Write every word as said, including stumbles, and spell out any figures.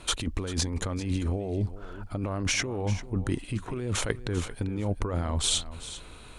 keep blazing Carnegie Hall, and I am sure would be equally effective in the Opera House.